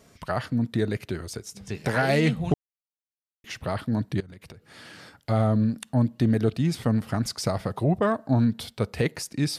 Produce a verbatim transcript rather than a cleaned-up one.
Sprachen und Dialekte übersetzt. dreihundert Sprachen und Dialekte. Ähm, und die Melodie ist von Franz Xaver Gruber und der Text ist